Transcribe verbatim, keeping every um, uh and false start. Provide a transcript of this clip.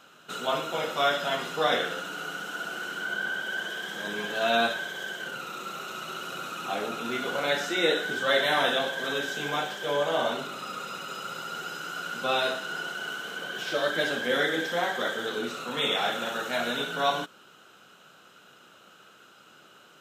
It's one point five times brighter. And uh, I will believe it when I see it, because right now I don't really see much going on. But Shark has a very good track record, at least for me. I've never had any problem.